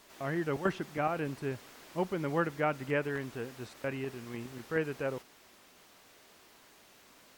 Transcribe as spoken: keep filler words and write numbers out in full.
are here to worship God and to open the Word of God together and to, to study it, and we, we pray that that'll